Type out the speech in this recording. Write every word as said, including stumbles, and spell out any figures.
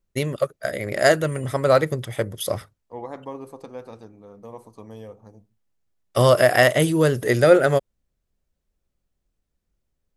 قديم أك- يعني اقدم من محمد علي كنت بحبه بصراحه. وبحب برضه الفترة اللي هي بتاعت الدولة الفاطمية والحاجات دي. اه آه، آه، ايوه الدوله الامويه.